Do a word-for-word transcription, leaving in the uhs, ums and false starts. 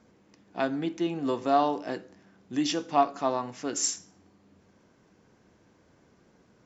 I'm meeting Lovell at Leisure Park Kallang first